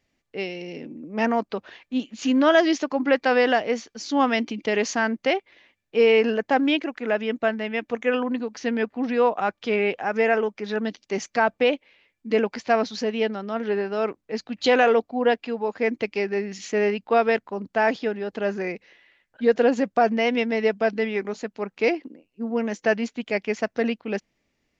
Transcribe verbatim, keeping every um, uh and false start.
Eh, me anoto. Y si no la has visto completa, vela, es sumamente interesante. El- también creo que la vi en pandemia porque era lo único que se me ocurrió a que a ver algo que realmente te escape de lo que estaba sucediendo, ¿no? Alrededor. Escuché la locura que hubo gente que de- se dedicó a ver Contagio y otras de y otras de pandemia, media pandemia, no sé por qué. Hubo una estadística que esa película